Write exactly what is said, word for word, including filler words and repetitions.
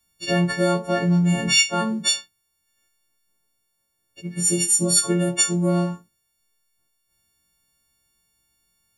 Dein Körper innen entspannt. Die Gesichtsmuskulatur.